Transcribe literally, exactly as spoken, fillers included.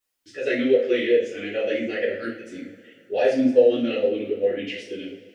Because I know what Clay is, and I know that he's not going to hurt the team. Wiseman's the one that I'm a little bit more interested in.